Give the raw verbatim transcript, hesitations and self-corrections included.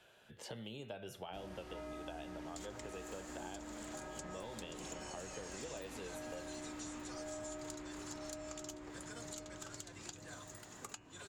To me, that is wild that they do that in the manga, because I feel like that moment when Haruka realizes that